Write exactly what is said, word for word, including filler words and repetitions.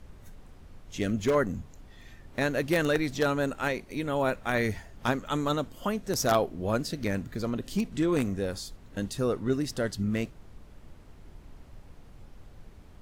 Jim Jordan. And again, ladies and gentlemen, I, you know what, I, I'm, I'm going to point this out once again because I'm going to keep doing this until it really starts making